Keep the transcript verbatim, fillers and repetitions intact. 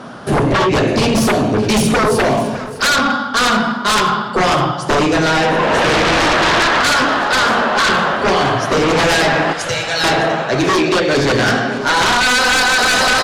Maybe a theme song, a disco song. Ah, ah, ah, qua, staying alive. Ah, ah, ah, qua, staying alive, staying alive. I give you a version, huh? Ah.